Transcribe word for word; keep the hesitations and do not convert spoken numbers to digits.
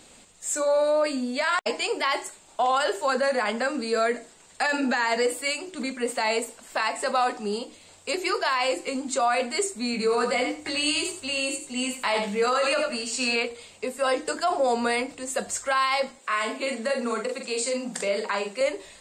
So yeah, I think that's all for the random, weird, embarrassing, to be precise, facts about me. If you guys enjoyed this video, then please, please, please, I'd really appreciate if you all took a moment to subscribe and hit the notification bell icon,